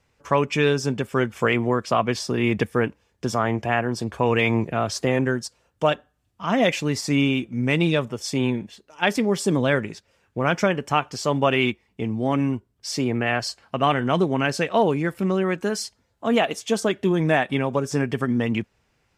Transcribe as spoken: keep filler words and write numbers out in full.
approaches and different frameworks, obviously different design patterns and coding uh, standards. But I actually see many of the themes, I see more similarities. When I'm trying to talk to somebody in one C M S about another one, I say, oh, you're familiar with this? Oh yeah, it's just like doing that, you know, but it's in a different menu.